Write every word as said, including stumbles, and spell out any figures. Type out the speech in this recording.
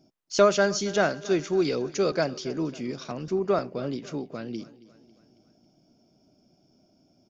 萧山西站最初由浙赣铁路局杭诸段管理处管理。